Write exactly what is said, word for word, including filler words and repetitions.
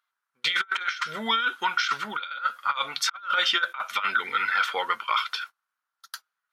Die Wörter schwul und schwuler haben zahlreiche Abwandlungen hervorgebracht.